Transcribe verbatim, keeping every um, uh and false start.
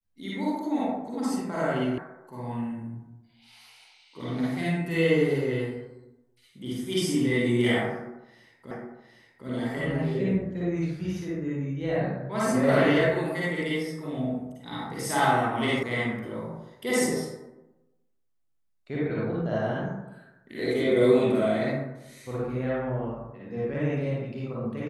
¿Y vos cómo, cómo haces para lidiar con, con la gente difícil de lidiar? Con, con la Con la gente. gente difícil de lidiar. ¿Cómo haces para Ya. lidiar con gente que es como ah, pesada, molesta, por ejemplo? ¿Qué haces? Qué pregunta, ¿eh? Eh, Qué pregunta, ¿eh? Porque, digamos, depende de qué, en qué contexto.